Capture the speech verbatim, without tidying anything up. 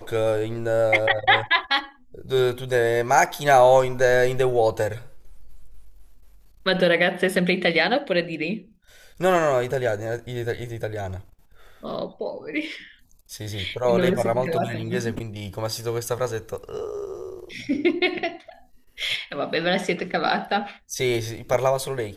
in uh, to, to the macchina o in the, in the water. Ma tua ragazza è sempre italiana oppure di lì? No, no, no, italiana, it- it- italiana. Oh, poveri. Sì, sì, E però lei dove si parla molto bene trovate? l'inglese, quindi come ha sentito questa frase ho detto... "Uh". E vabbè, ve la siete cavata. Sì, sì, parlava solo lei.